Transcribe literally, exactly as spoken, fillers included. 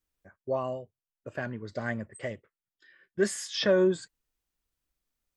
while the family was dying at the Cape. This shows